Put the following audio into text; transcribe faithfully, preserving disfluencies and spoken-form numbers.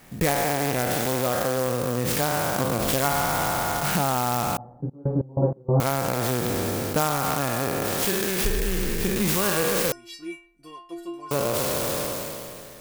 Všetky zlé veci prišli do tohto dvojzáležitosti.